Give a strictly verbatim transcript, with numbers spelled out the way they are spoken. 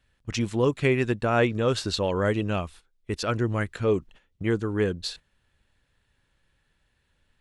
But you've located the diagnosis all right enough. It's under my coat, near the ribs.